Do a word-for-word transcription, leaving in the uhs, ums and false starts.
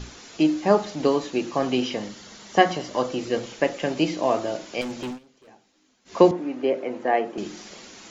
It helps those with conditions such as autism spectrum disorder and dementia cope with their anxieties.